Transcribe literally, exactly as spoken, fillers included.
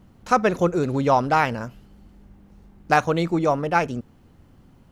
ถ้าเป็นคนอื่นกูยอมได้นะแต่คนนี้กูยอมไม่ได้จริง